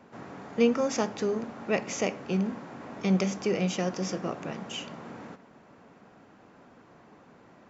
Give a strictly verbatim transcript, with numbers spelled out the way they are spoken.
Lengkong Satu Rucksack Inn and Destitute and Shelter Support Branch